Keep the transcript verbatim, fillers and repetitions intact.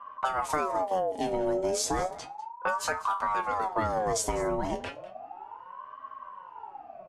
To afraid waking even when they slept, and so keeping them in the room as they are awake.